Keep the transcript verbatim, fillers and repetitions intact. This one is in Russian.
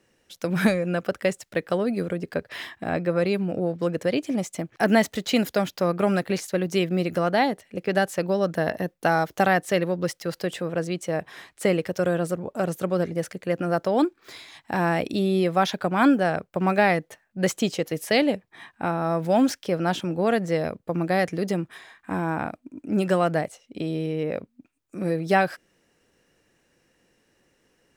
что мы на подкасте про экологию вроде как э, говорим о благотворительности. Одна из причин в том, что огромное количество людей в мире голодает. Ликвидация голода — это вторая цель в области устойчивого развития, цели, которые разраб- разработали несколько лет назад ООН. Э, и ваша команда помогает достичь этой цели э, в Омске, в нашем городе, помогает людям э, не голодать. И э, я